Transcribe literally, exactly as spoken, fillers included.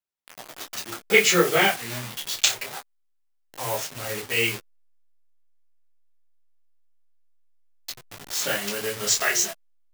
a picture of that, and then just take it off maybe. Staying within the space.